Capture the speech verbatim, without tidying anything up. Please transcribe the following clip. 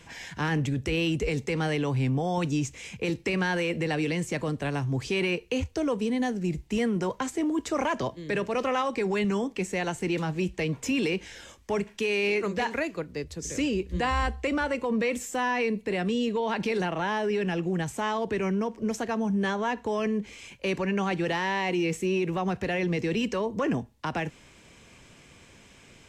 Andrew Tate, el tema de los emojis, el tema de, de la violencia contra las mujeres. Esto lo vienen advirtiendo hace mucho rato. Mm. Pero por otro lado, qué bueno que sea la serie más vista en Chile, porque rompió un récord, de hecho, creo. Sí, mm. da tema de conversa entre amigos, aquí en la radio, en algún asado, pero no, no sacamos nada con eh, ponernos a llorar y decir, vamos a esperar el meteorito. Bueno, aparte